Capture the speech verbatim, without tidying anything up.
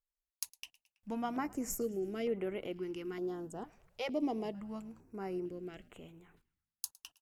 Boma ma Kisumu mayudore e gwenge ma Nyanza e boma maduong' ma yimbo mar Kenya.